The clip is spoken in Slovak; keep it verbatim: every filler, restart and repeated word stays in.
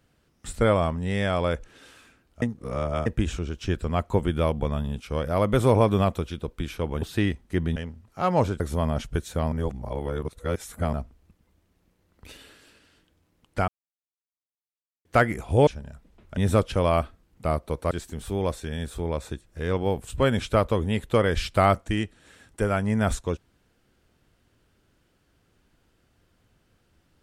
strelám nie, ale nepíšu, že či je to na COVID alebo na niečo, ale bez ohľadu na to, či to píšu, alebo si, keby ne... A môže takzvaná špeciálny obmalová európska strana. Tam tak horšenia nezačala táto, tak s tým súhlasiť, nesúhlasiť. Hej, lebo v Spojených štátoch niektoré štáty teda nenaskočili